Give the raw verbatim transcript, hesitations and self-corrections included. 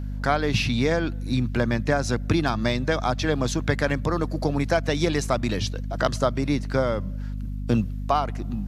cale și el implementează prin amendă acele măsuri pe care împreună cu comunitatea el le stabilește. Dacă am stabilit că în parc